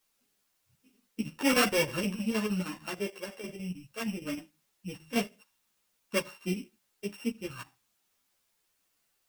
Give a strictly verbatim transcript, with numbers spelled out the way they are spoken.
Il collabore régulièrement avec l'Académie du Panthéon, les Fêtes, Corset, et cetera.